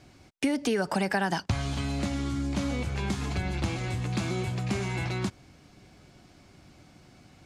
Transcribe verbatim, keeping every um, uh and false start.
ビューティーはこれからだ。